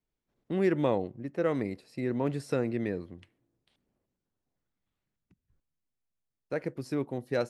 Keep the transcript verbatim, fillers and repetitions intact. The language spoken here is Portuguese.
Um irmão, literalmente, assim, irmão de sangue mesmo. Será que é possível confiar